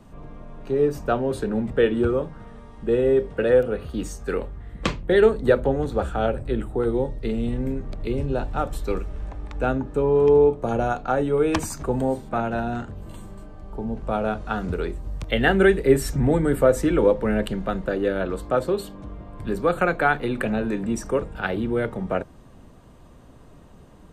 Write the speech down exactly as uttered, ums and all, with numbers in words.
que estamos en un periodo de preregistro, pero ya podemos bajar el juego en, en la App Store, tanto para iOS como para, como para Android. En Android es muy muy fácil, lo voy a poner aquí en pantalla los pasos. Les voy a dejar acá el canal del Discord, ahí voy a compartir